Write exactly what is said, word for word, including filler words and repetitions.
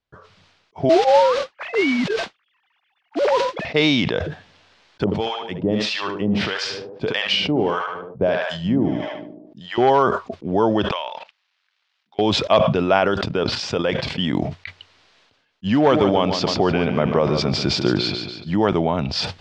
who paid to vote against your interests to ensure that you, your wherewithal, goes up the ladder to the select few. You are the ones supporting it, my brothers and sisters. You are the ones.